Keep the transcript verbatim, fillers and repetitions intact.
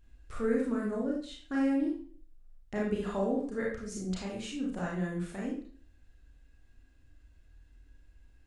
Prove my knowledge, Ione, and behold the representation of thine own fate.